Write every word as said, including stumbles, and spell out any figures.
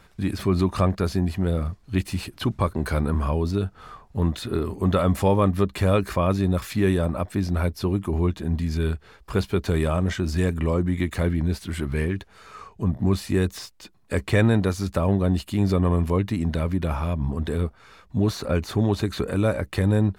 Sie ist wohl so krank, dass sie nicht mehr richtig zupacken kann im Hause. Und äh, unter einem Vorwand wird Kerl quasi nach vier Jahren Abwesenheit zurückgeholt in diese presbyterianische, sehr gläubige, calvinistische Welt und muss jetzt erkennen, dass es darum gar nicht ging, sondern man wollte ihn da wieder haben. Und er muss als Homosexueller erkennen,